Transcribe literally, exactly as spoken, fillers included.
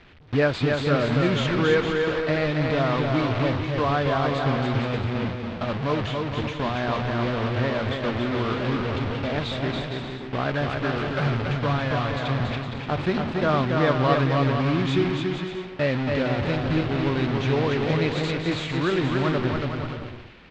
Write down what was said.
Yes, yes, uh, new script, and uh, we had tryouts, and we had uh, most of the tryout we ever had, so we were able to cast it right after uh, tryouts. I think um, we have a lot of new music, and uh, I think people will enjoy it, and it's, it's really one of the